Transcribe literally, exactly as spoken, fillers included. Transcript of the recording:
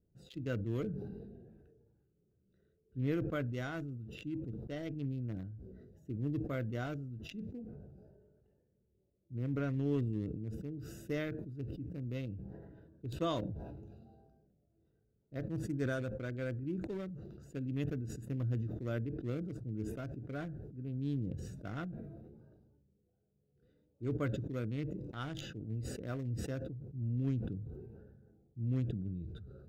mastigador. Primeiro par de asas do tipo tegmina. Segundo par de asas do tipo membranoso. Nós temos cercos aqui também. Pessoal, é considerada praga agrícola, se alimenta do sistema radicular de plantas, com destaque para gramíneas, tá? Eu, particularmente, acho ela um inseto muito, muito bonito.